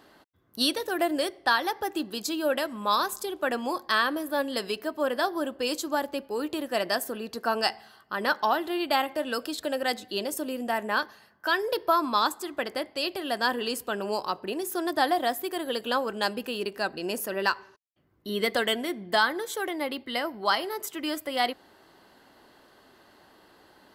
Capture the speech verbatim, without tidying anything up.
இதை தொடர்ந்து தளபதி விஜயோட மாஸ்டர் படமும் அமேசான்ல விற்க போறதா ஒரு பேச்சுவார்த்தை போயிட்டு இருக்கிறதா சொல்லிட்டு இருக்காங்க. ஆனா ஆல்ரெடி டைரக்டர் லோகேஷ் கனகராஜ் என்ன சொல்லியிருந்தாருன்னா, கண்டிப்பா மாஸ்டர் படத்தை தியேட்டர்ல தான் ரிலீஸ் பண்ணுவோம் அப்படின்னு சொன்னதால ரசிகர்களுக்கெல்லாம் ஒரு நம்பிக்கை இருக்கு அப்படின்னே சொல்லலாம். இதை தொடர்ந்து தனுஷோட நடிப்புல ஒய் நாட் ஸ்டுடியோஸ் தயாரி